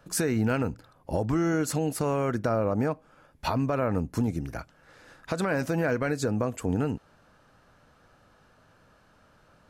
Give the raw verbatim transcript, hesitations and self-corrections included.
흑수의 인하는 어불성설이다라며 반발하는 분위기입니다. 하지만 앤서니 알바니지 연방 총리는